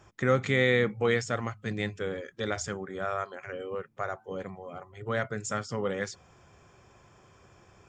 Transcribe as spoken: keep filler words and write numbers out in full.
Creo que voy a estar más pendiente de, de la seguridad a mi alrededor para poder mudarme y voy a pensar sobre eso.